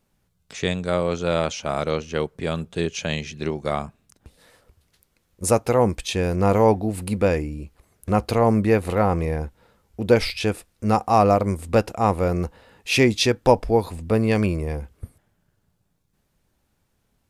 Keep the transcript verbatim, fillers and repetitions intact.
Księga Ozeasza, rozdział piąty, część druga. Zatrąbcie na rogu w Gibei, na trąbie w Ramie, uderzcie w, na alarm w Bet-Awen, siejcie popłoch w Benjaminie.